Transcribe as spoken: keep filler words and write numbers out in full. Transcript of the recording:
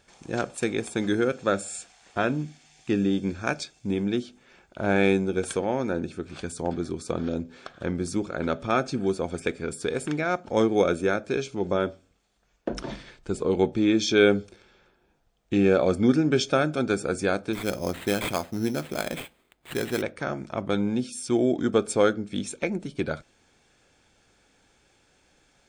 Ihr habt es ja gestern gehört, was angelegen hat, nämlich ein Restaurant, nein, nicht wirklich Restaurantbesuch, sondern ein Besuch einer Party, wo es auch was Leckeres zu essen gab, euroasiatisch, wobei das europäische eher aus Nudeln bestand und das asiatische aus sehr scharfem Hühnerfleisch. Sehr, sehr lecker, aber nicht so überzeugend, wie ich es eigentlich gedacht habe.